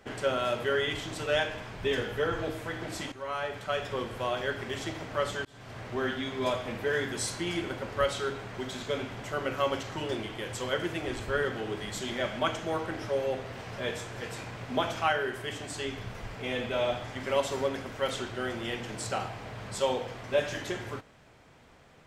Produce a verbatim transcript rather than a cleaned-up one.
Uh, variations of that. They are variable frequency drive type of uh, air conditioning compressors where you uh, can vary the speed of the compressor, which is going to determine how much cooling you get. So everything is variable with these. So you have much more control. It's, it's much higher efficiency, and uh, you can also run the compressor during the engine stop. So that's your tip for